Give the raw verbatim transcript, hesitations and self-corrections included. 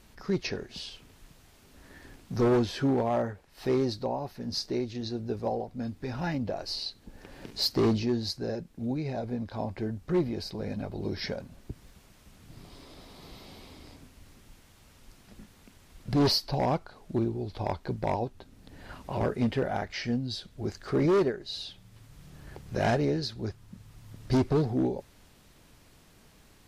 creatures, those who are phased off in stages of development behind us, stages that we have encountered previously in evolution. This talk, we will talk about our interactions with creators, that is, with people who